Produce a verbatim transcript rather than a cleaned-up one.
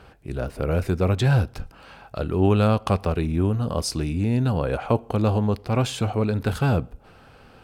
إلى ثلاث درجات. الأولى قطريون أصليين ويحق لهم الترشح والانتخاب،